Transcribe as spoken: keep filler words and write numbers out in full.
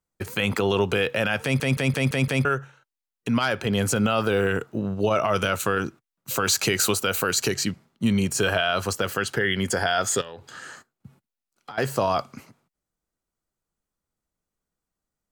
think a little bit. And I think, think, think, think, think, think, in my opinion, it's another, what are their first, first kicks? What's that first kicks you, you need to have? What's that first pair you need to have? So I thought